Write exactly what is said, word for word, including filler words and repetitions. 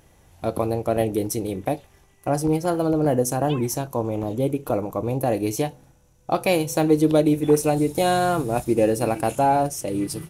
konten-konten Genshin Impact. Kalau misal teman-teman ada saran bisa komen aja di kolom komentar guys ya. Oke, sampai jumpa di video selanjutnya. Maaf bila ada salah kata. Saya Yusuf.